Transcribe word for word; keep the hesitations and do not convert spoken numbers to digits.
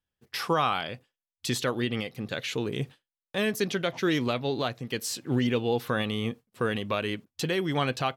try to start reading it contextually. And it's introductory level. I think it's readable for any for anybody. Today, we want to talk